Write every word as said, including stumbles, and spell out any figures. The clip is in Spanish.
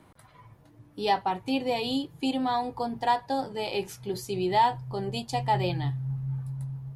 Y a partir de ahí firma un contrato de exclusividad con dicha cadena.